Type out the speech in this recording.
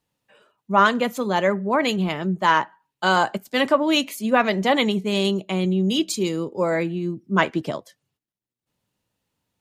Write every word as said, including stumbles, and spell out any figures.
Ron gets a letter warning him that uh, it's been a couple weeks, you haven't done anything, and you need to, or you might be killed.